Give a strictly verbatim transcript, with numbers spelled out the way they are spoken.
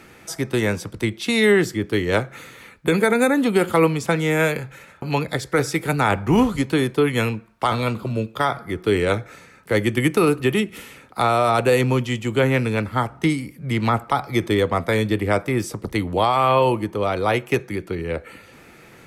gitu yang seperti cheers gitu ya. Dan kadang-kadang juga kalau misalnya mengekspresikan aduh gitu, itu yang tangan ke muka gitu ya. Kayak gitu-gitu. Jadi uh, ada emoji juga yang dengan hati di mata gitu ya. Matanya jadi hati seperti wow gitu, I like it gitu ya.